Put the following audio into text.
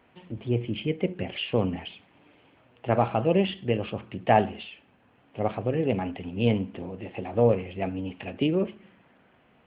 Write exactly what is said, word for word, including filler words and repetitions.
diecisiete personas, trabajadores de los hospitales, trabajadores de mantenimiento, de celadores, de administrativos,